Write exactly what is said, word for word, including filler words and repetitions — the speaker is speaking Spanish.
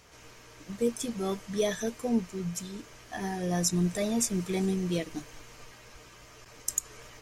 Betty Boop viaja con Buddy a las montañas en pleno invierno.